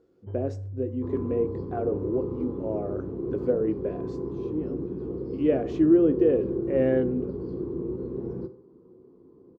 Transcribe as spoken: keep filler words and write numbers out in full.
best that you can make out of what you are, the very best. She owned it. Yeah, she really did. And